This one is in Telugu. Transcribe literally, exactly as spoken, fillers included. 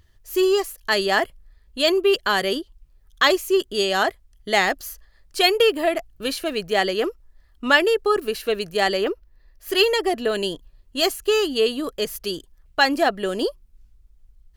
సిఎస్ఐఆర్ ఎన్బిఆర్ఐ, ఐసిఎఆర్ ల్యాబ్స్, చండీగఢ్ విశ్వవిద్యాలయం, మణిపూర్ విశ్వవిద్యాలయం, శ్రీనగర్ లోని ఎస్కెఎయుఎస్టి, పంజాబ్ లోని